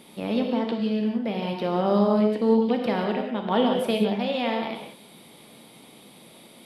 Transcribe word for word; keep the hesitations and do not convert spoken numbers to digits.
Dạ giống ba tôi ghê luôn á bà, trời ơi thương quá trời quá đất, mà mỗi lần xem là thấy